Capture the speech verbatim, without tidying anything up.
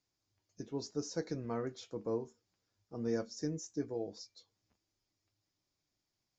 It was the second marriage for both, and they have since divorced.